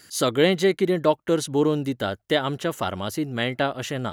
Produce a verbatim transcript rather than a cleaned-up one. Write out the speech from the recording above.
सगळें जें कितें डॉक्टर्स बरोवन दितात तें आमच्या फार्मासींत मेळटा अशें ना.